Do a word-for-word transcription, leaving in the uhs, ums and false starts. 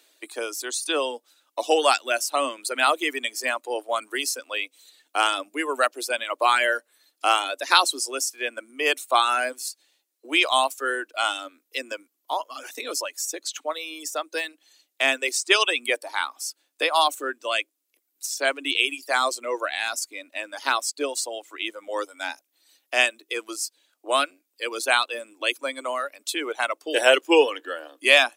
because there's still a whole lot less homes. I mean, I'll give you an example of one recently. Um, we were representing a buyer. Uh, the house was listed in the mid fives. We offered um, in the, I think it was like six twenty something, and they still didn't get the house. They offered like seventy, eighty thousand over asking, and the house still sold for even more than that. And it was, one, it was out in Lake Linganore, and two, it had a pool. It had a pool on the ground. Yeah,